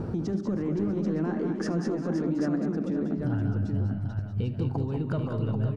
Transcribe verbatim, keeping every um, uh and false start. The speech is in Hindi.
टीचर्स को रेडी होने के लिए ना एक साल से ऊपर लग जाना इन सब चीज़ों में। एक तो कोविड का प्रॉब्लम है,